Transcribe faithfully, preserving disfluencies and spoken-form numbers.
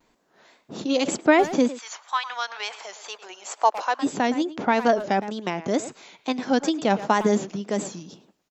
He expressed his disappointment with his siblings for publicizing private family matters and hurting their father's legacy.